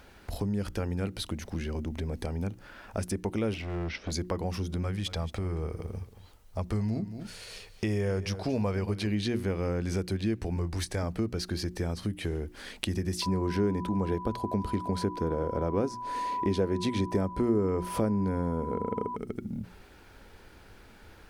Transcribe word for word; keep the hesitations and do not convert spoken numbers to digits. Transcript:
première terminale, parce que du coup j'ai redoublé ma terminale. À cette époque-là, je, je faisais pas grand-chose de ma vie, j'étais un peu, euh, un peu mou. Et euh, du coup, on m'avait redirigé vers euh, les ateliers pour me booster un peu, parce que c'était un truc euh, qui était destiné aux jeunes et tout. Moi, j'avais pas trop compris le concept à la, à la base. Et j'avais dit que j'étais un peu euh, fan... Euh,